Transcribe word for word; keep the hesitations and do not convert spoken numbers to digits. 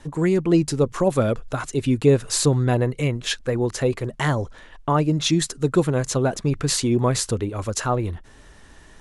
Agreeably to the proverb that if you give some men an inch, they will take an ell, I induced the governor to let me pursue my study of Italian.